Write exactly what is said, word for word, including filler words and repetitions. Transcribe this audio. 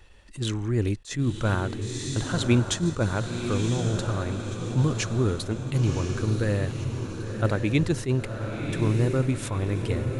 is really too bad, and has been too bad for a long time, much worse than anyone can bear. And I begin to think it will never be fine again.